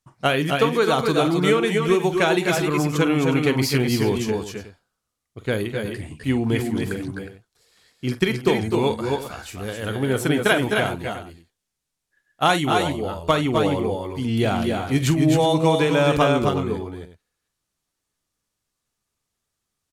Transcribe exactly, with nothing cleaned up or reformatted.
Ah, il dittongo ah, è dato dall'unione di due vocali che si pronunciano in un'unica emissione di voce. voce. Ok? okay. Piume, fiume, fiume. fiume. Il trittongo è facile, è la combinazione di tre vocali. Aiuolo, paiuolo, pigliaia, il giuoco del pallone.